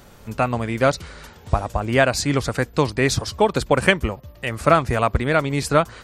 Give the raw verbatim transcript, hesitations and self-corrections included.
implementando medidas para paliar así los efectos de esos cortes. Por ejemplo, en Francia, la primera ministra